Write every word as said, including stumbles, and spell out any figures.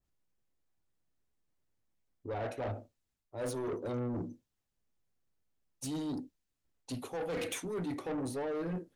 Ja, klar. Also ähm, die, die Korrektur, die kommen soll,